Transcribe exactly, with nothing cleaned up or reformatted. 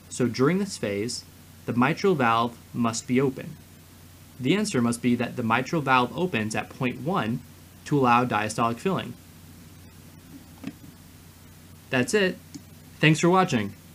So during this phase, the mitral valve must be open. The answer must be that the mitral valve opens at point one to allow diastolic filling. That's it. Thanks for watching.